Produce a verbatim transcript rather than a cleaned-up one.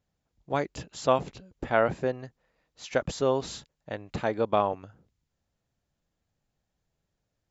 White Soft Paraffin, Strepsils, and Tigerbalm.